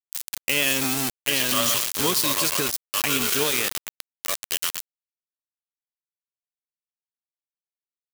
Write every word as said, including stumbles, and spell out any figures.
and and mostly just because I enjoy it.